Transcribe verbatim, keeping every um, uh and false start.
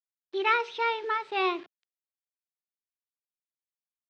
いらっしゃいませ。